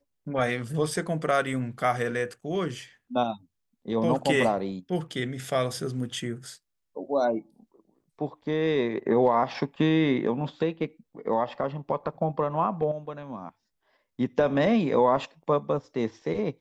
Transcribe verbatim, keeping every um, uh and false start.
Uai, você compraria um carro elétrico hoje? Não, eu não Por quê? compraria. Por quê? Me fala os seus motivos. Uai, porque eu acho que, eu não sei que, eu acho que a gente pode estar comprando uma bomba, né, Márcio? E também eu acho que para abastecer